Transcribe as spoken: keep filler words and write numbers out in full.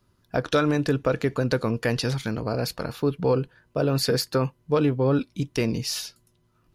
Actualmente el parque cuenta con canchas renovadas para fútbol, baloncesto, voleibol y tenis.